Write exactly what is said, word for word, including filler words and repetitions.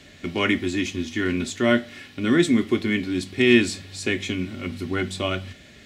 the body positions during the stroke. And the reason we put them into this pairs section of the website